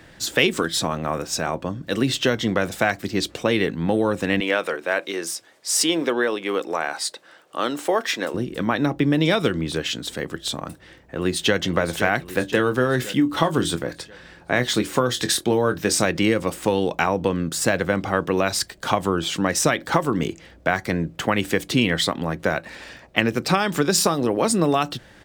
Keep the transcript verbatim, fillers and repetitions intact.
His favorite song on this album, at least judging by the fact that he has played it more than any other. That is Seeing the Real You at Last. Unfortunately, it might not be many other musicians' favorite song, at least judging by the fact that there are very few covers of it. I actually first explored this idea of a full album set of Empire Burlesque covers for my site, Cover Me, back in twenty fifteen or something like that. And at the time, for this song, there wasn't a lot to